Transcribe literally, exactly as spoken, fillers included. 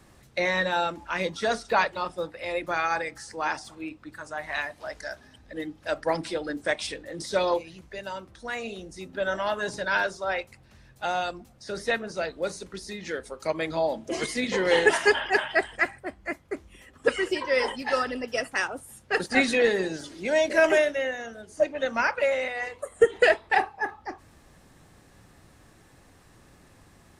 And um, I had just gotten off of antibiotics last week because I had like a, an, a bronchial infection. And so he'd been on planes, he'd been on all this. And I was like, um, so Seven's like, what's the procedure for coming home? The procedure is... The procedure is you going in the guest house. The procedure is you ain't coming and sleeping in my bed.